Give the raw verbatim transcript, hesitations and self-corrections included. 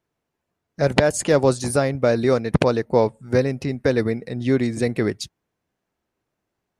Arbatskaya was designed by Leonid Poliakov, Valentin Pelevin and Yuri Zenkevich.